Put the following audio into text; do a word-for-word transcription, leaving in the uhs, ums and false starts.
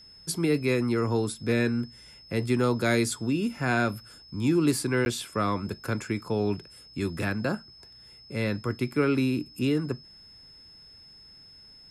It's me again, your host Ben. And you know, guys, we have new listeners from the country called Uganda, and particularly in the